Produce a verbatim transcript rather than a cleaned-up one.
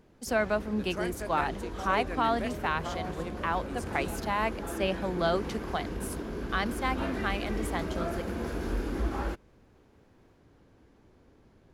Sorbo from Giggly Squad. High quality fashion without the price tag. Say hello to Quince. I'm snagging high-end essentials that